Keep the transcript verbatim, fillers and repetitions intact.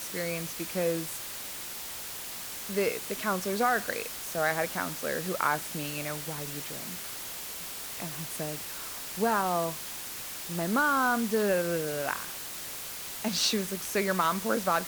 experience because the the counselors are great. So I had a counselor who asked me, you know, why do you drink? And I said, well, my mom, da, da, da, da. And she was like, so your mom pours vodka